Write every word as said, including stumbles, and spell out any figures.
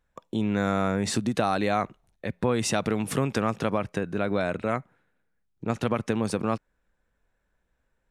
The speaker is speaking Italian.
in, uh, in Sud Italia, e poi si apre un fronte in un'altra parte della guerra, in un'altra parte del mondo si apre un'altra